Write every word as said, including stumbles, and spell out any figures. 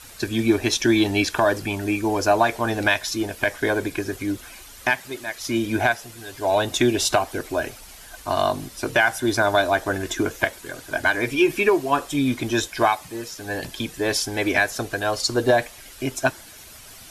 of Yu-Gi-Oh! History and these cards being legal is I like running the Max C and Effect Failure because if you activate Max C, you have something to draw into to stop their play. Um, so that's the reason I like running the two Effect Failure for that matter. If you, if you don't want to, you can just drop this and then keep this and maybe add something else to the deck. It's up